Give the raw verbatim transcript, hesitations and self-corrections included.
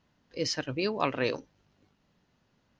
Ésser viu al riu.